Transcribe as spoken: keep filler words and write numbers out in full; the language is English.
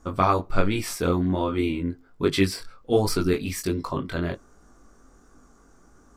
Valparaiso Moraine, which is also the eastern continent.